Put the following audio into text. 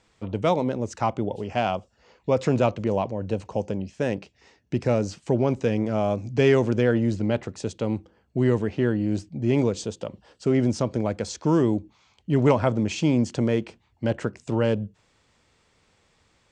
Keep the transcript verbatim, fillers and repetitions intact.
development, let's copy what we have. Well, that turns out to be a lot more difficult than you think, because for one thing, uh, they over there use the metric system, we over here use the English system. So even something like a screw, you know, we don't have the machines to make metric thread